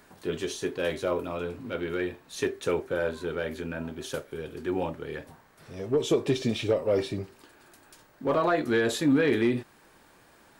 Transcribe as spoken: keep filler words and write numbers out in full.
they'll just sit the eggs out now. They'll maybe be sit two pairs of eggs and then they'll be separated. They won't be. Yeah. Yeah. What sort of distance you like racing? What I like racing really,